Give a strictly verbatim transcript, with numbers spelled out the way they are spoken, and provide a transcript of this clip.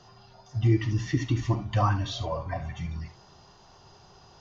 Due to the fifty-foot dinosaur ravaging me.